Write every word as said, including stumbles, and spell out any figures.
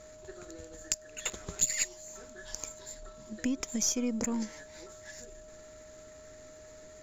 битва серебро